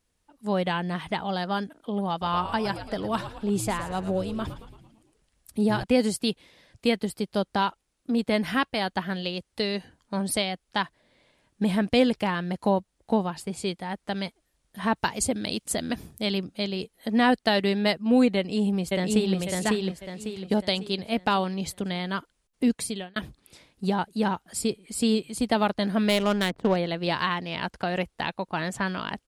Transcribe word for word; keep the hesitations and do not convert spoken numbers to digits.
voidaan nähdä olevan luovaa ajattelua lisäävä voima. Ja tietysti, tietysti tota, miten häpeä tähän liittyy, on se, että mehän pelkäämme ko- kovasti sitä, että me häpäisemme itsemme. Eli, eli näyttäydyimme muiden ihmisten silmissä, silmissä jotenkin epäonnistuneena yksilönä. Ja, ja si, si, sitä vartenhan meillä on näitä suojelevia ääniä, jotka yrittää koko ajan sanoa, että